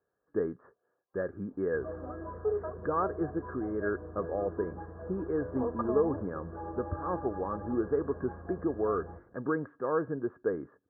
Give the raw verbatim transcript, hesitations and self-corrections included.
states that he is. God is the creator of all things. He is the Elohim, the powerful one who is able to speak a word and bring stars into space.